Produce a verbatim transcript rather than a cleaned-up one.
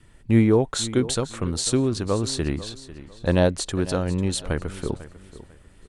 New York scoops up from the sewers of other cities and adds to its own newspaper filth.